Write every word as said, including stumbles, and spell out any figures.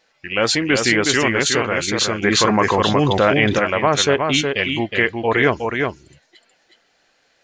Las investigaciones se realizan de forma conjunta entre la base y el buque Orión.